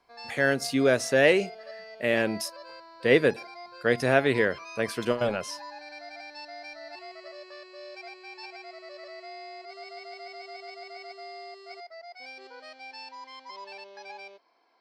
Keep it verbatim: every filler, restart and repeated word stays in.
Parents U S A. And David, great to have you here. Thanks for joining us.